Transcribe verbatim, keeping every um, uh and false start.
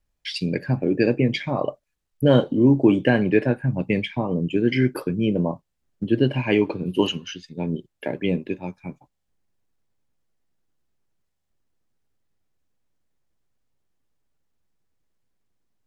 事情，你的看法又对他变差了。那如果一旦你对他看法变差了，你觉得这是可逆的吗？你觉得他还有可能做什么事情让你改变对他的看法？